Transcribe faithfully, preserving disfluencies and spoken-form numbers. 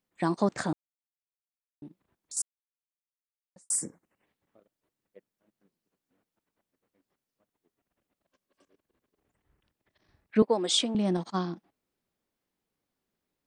然后疼死。如果我们训练的话，